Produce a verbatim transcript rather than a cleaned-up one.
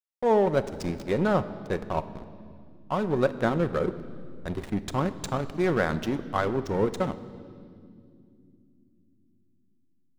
"Oh, that is easy enough," said Hop. "I will let down a rope, and if you tie it tightly around you, I will draw it up."